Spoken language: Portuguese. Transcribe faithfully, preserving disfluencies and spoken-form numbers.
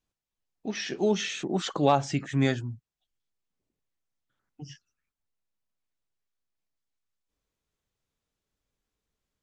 Os, os, os clássicos mesmo. Os-